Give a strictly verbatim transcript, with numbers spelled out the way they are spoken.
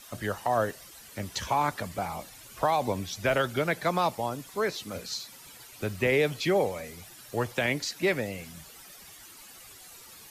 of your heart and talk about problems that are going to come up on Christmas, the day of joy, or Thanksgiving.